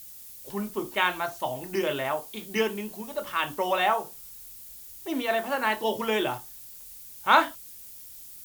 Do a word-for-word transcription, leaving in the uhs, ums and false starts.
คุณฝึกงานมาสองเดือนแล้วอีกเดือนนึงคุณก็จะผ่านโปรแล้วไม่มีอะไรพัฒนาตัวคุณเลยเหรอฮะ